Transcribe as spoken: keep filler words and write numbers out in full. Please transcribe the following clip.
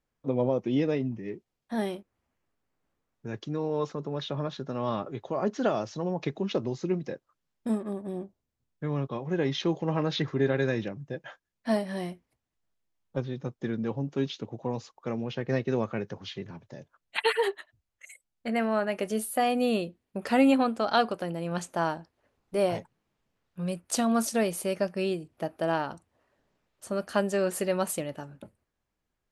のままだと言えないんで、はい。昨日その友達と話してたのは、え、これあいつらそのまま結婚したらどうするみたいな。うんうんうん。でもなんか、俺ら一生この話触れられないじゃん、みたいなはいはい。感じになってるんで、本当にちょっと心の底から申し訳ないけど別れてほしいな、みたいな。え、でもなんか実際に、仮に本当会うことになりました。で、はい。めっちゃ面白い性格いいだったら、その感情薄れますよね、多分。